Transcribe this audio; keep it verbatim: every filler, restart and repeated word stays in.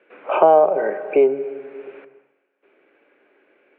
哈尔滨。